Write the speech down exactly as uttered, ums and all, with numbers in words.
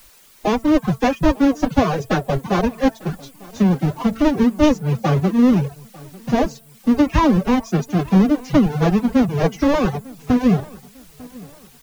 Offer professional grade supplies backed by product experts so you can quickly and easily find what you need. Plus, you can count on access to a committed team ready to go the extra mile for you.